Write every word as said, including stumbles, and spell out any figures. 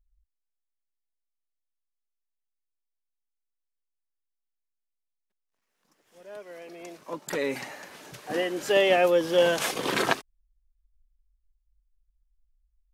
Whatever, I mean. Okay. I didn't say I was, uh...